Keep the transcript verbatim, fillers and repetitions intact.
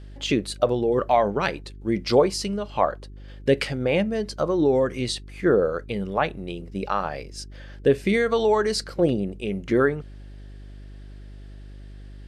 statutes of the Lord are right, rejoicing the heart. The commandment of the Lord is pure, enlightening the eyes. The fear of the Lord is clean, enduring